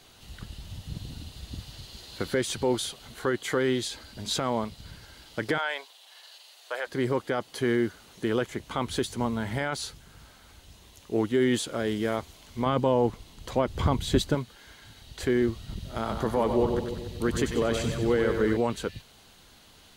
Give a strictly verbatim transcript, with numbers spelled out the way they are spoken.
for vegetables, fruit trees and so on. Again, they have to be hooked up to the electric pump system on their house, or use a uh, mobile type pump system to uh, provide water recirculation to wherever he wants it.